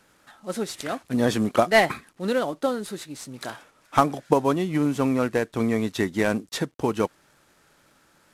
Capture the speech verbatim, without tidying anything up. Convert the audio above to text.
어서 오십시오. 안녕하십니까. 네, 오늘은 어떤 소식이 있습니까? 한국 법원이 윤석열 대통령이 제기한 체포적